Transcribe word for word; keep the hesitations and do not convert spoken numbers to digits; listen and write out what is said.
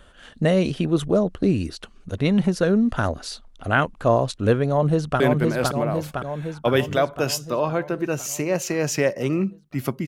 Nay, he was well pleased that in his own palace, an outcast living on his bound. Aber ich glaube, dass da halt dann wieder sehr, sehr, sehr eng die Verbindung